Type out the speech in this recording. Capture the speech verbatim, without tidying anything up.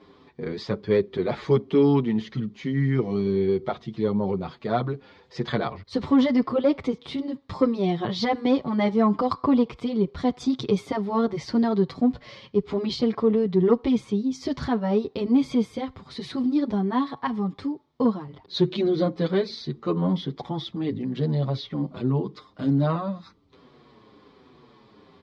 Euh, ça peut être la photo d'une sculpture euh, particulièrement remarquable. C'est très large. Ce projet de collecte est une première. Jamais on n'avait encore collecté les pratiques et savoirs des sonneurs de trompe. Et pour Michel Colleux de l'O P C I, ce travail est nécessaire pour se souvenir d'un art avant tout oral. Ce qui nous intéresse, c'est comment se transmet d'une génération à l'autre un art